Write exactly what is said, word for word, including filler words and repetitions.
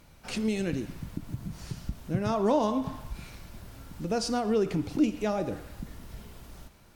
community. They're not wrong, but that's not really complete either.